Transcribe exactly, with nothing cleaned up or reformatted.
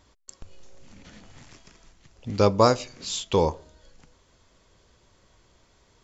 добавь сто